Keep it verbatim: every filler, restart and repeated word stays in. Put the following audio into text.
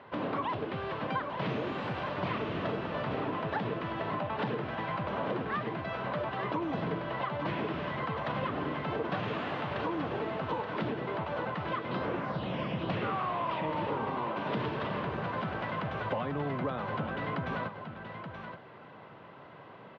Final round.